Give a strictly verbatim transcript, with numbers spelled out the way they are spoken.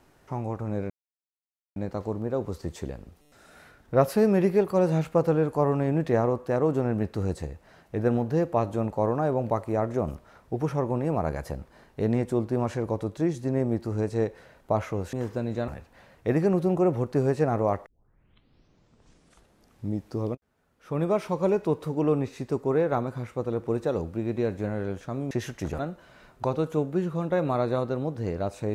সংগঠনের নেতাকর্মীরা উপস্থিত ছিলেন। রাজশাহী মেডিকেল কলেজ হাসপাতালের করোনা ইউনিটে আরও তেরো জনের মৃত্যু হয়েছে। এদের মধ্যে পাঁচজন করোনা এবং বাকি আটজন উপসর্গ নিয়ে মারা গেছেন। এ নিয়ে চলতি মাসের গত ত্রিশ দিনে মৃত্যু হয়েছে পাঁচশো রাজধানী জানায়। এদিকে নতুন করে ভর্তি হয়েছেন আরও আট মৃত্যু হবে। শনিবার সকালে তথ্যগুলো নিশ্চিত করে রামেক হাসপাতালের পরিচালক ব্রিগেডিয়ার জেনারেল শামীম ছেষট্টি জানান, গত চব্বিশ ঘন্টায় মারা যাওয়াদের মধ্যে রাজশাহী